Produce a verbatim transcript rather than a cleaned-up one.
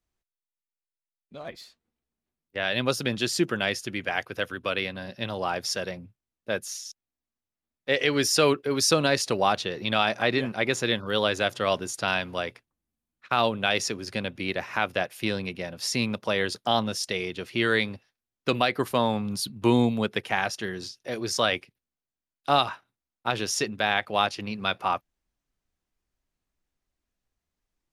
Nice. Yeah, and it must have been just super nice to be back with everybody in a in a live setting. That's it, it was so it was so nice to watch it. You know, I, I Yeah. didn't I guess I didn't realize after all this time like how nice it was gonna be to have that feeling again of seeing the players on the stage, of hearing the microphones boom with the casters. It was like, ah, I was just sitting back watching, eating my pop